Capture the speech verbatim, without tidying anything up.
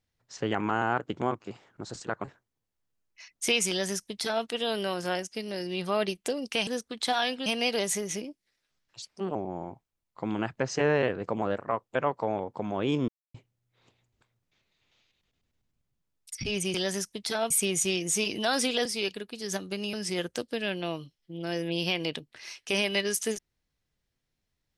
Se llama Arctic Monkey, no sé si la conoces. Sí, sí las he escuchado, pero no, sabes que no es mi favorito. ¿Qué has escuchado en género ese, sí? Es como, como una especie de, de como de rock, pero como, como indie. Sí, sí, las he escuchado. Sí, sí, sí. No, sí las sí, yo creo que ellos han venido a un concierto, pero no, no es mi género. ¿Qué género usted?